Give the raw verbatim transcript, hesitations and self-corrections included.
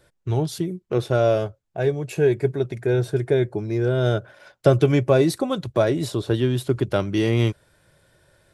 No, sí, o sea, hay mucho de qué platicar acerca de comida, tanto en mi país como en tu país. O sea, yo he visto que también